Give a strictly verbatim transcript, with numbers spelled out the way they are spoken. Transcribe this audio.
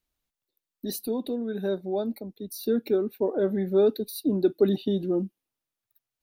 This total will have one complete circle for every vertex in the polyhedron.